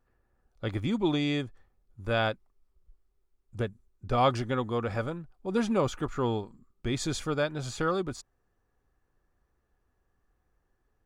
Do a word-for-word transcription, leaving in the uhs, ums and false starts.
Like if you believe that that dogs are going to go to heaven, well, there's no scriptural basis for that necessarily, but